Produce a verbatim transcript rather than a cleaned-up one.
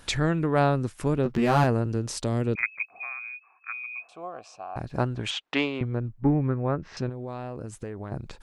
turned around the foot of the island and started under steam and booming once in a while as they went.